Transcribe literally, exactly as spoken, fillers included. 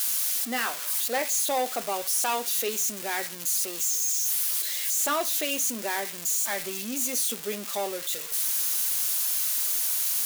Now, let's talk about south-facing garden spaces. South-facing gardens are the easiest to bring color to.